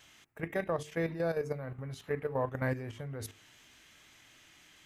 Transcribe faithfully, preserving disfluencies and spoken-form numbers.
Cricket Australia is an administrative organisation responsible